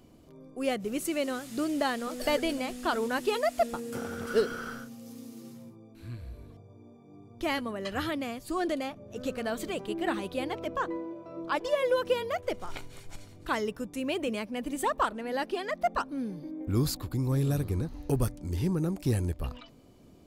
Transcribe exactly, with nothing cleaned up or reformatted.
උයා දිවිසි වෙනවා, දුන් දානවා, පැදෙන්නේ නැහැ, කරුණා කියන්නත් එපා. කෑමවල රහ නැහැ, සුවඳ නැහැ, එක එක දවසට එක එක රහයි කියන්නත් එපා. අඩි ඇල්ලුවා කියන්නත් එපා. කල්ලිකුත් වීමේ දිනයක් නැති නිසා පරණ වෙලා කියන්නත් එපා. ලූස් කුකින් ඔයිල් අරගෙන ඔබත් මෙහෙමනම් කියන්න එපා.